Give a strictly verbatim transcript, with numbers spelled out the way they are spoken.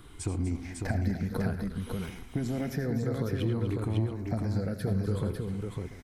تمدید می‌کند. وزارت امور خارجه آمریکا و وزارت امور خارجه